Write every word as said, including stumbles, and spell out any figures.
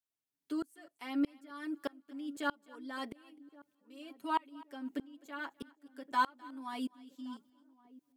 तुस Amazon company चा बोल्ला दे? में थुआढ़ी कंपनी चा इक कताब नोआई दी ही